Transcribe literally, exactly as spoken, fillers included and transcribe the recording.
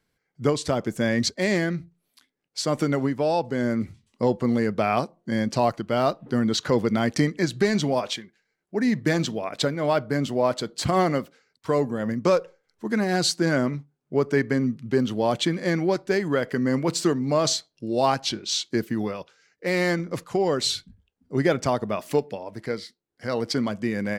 those type of things. And something that we've all been openly about and talked about during this COVID nineteen is binge watching. What do you binge watch? I know I binge watch a ton of programming, but we're going to ask them what they've been binge watching and what they recommend. What's their must watches, if you will. And of course, we got to talk about football because hell, it's in my D N A.